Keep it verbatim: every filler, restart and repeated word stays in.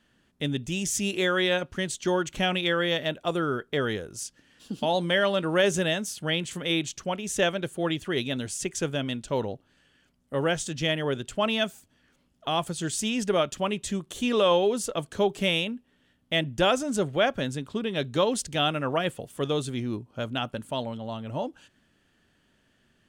in the D C area, Prince George County area, and other areas. All Maryland residents range from age twenty-seven to forty-three. Again, there's six of them in total. Arrested January the twentieth. Officers seized about twenty-two kilos of cocaine and dozens of weapons, including a ghost gun and a rifle, for those of you who have not been following along at home.